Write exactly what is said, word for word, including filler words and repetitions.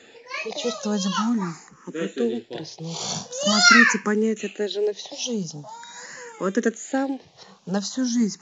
Почувствовать боль, а потом проснуться. Смотрите, понять это же на всю жизнь. Вот этот сам на всю жизнь.